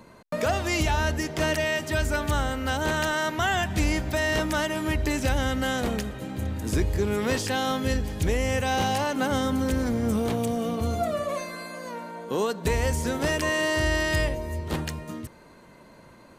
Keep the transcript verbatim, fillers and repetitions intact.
कभी याद करे जो जमाना, माटी पे मर मिट जाना, जिक्र में शामिल मेरा नाम हो। ओ देश मेरे